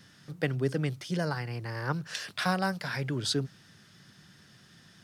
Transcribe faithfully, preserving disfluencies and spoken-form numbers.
เป็นวิตามินที่ละลายในน้ำถ้าร่างกายดูดซึม